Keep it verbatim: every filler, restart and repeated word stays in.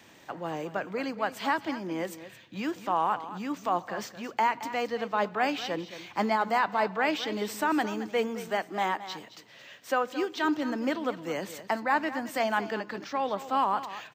way, but really what's happening is you thought, you focused, you activated a vibration, and now that vibration is summoning things that match it. So if you jump in the middle of this, and rather than saying I'm going to control a thought,